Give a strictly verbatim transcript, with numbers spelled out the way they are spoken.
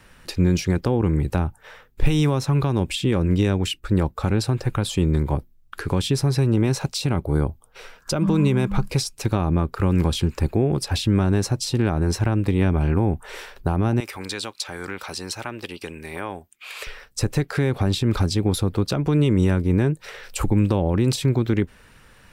듣는 중에 떠오릅니다. 페이와 상관없이 연기하고 싶은 역할을 선택할 수 있는 것. 그것이 선생님의 사치라고요. 짬보님의 음. 팟캐스트가 아마 그런 것일 테고 자신만의 사치를 아는 사람들이야말로 나만의 경제적 자유를 가진 사람들이겠네요. 재테크에 관심 가지고서도 짬보님 이야기는 조금 더 어린 친구들이